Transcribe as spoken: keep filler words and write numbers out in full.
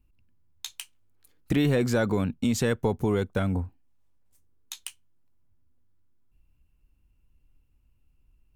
Three hexagon inside purple rectangle.